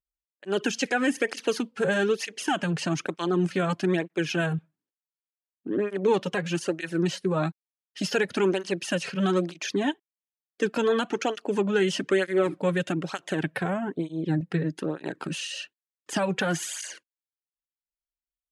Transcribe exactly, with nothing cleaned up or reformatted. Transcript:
No też ciekawe jest, w jaki sposób Lucja pisała tę książkę, bo ona mówiła o tym jakby, że nie było to tak, że sobie wymyśliła historię, którą będzie pisać chronologicznie, tylko no na początku w ogóle jej się pojawiła w głowie ta bohaterka i jakby to jakoś cały czas